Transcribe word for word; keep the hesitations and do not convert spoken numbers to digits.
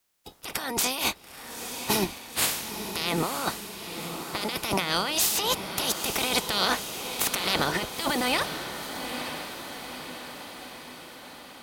って感じ。うんでもあなたが美味しいって言ってくれると疲れも吹っ飛ぶのよ。